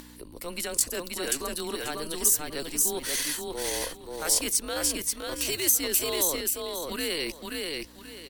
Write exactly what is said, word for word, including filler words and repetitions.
뭐 경기장 찾아 경기장 열광적으로 반응을 했습니다. 그리고 그리고 뭐 아시겠지만 아시겠지만 케이비에스에서 올해 올해